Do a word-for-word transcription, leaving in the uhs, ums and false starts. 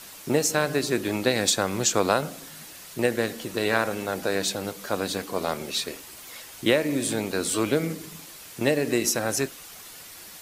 Ne sadece dünde yaşanmış olan, ne belki de yarınlarda yaşanıp kalacak olan bir şey. Yeryüzünde zulüm neredeyse Hazreti